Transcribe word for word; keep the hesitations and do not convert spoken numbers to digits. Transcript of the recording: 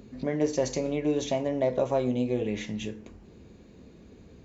Commitment is testimony to the strength and depth of our unique relationship.